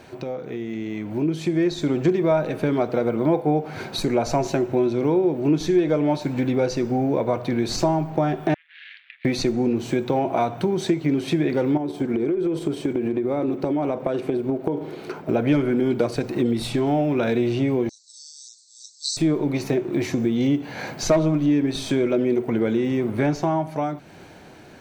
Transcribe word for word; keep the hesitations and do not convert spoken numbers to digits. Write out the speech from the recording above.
Et vous nous suivez sur Djoliba F M à travers Bamako sur la cent cinq point zéro. Vous nous suivez également sur Djoliba Ségou à partir de cent point un. Puis Ségou, nous souhaitons à tous ceux qui nous suivent également sur les réseaux sociaux de Djoliba, notamment la page Facebook, la bienvenue dans cette émission. La régie M. Augustin Echoubeyi, sans oublier M. Lamine Koulibaly, Vincent Franck.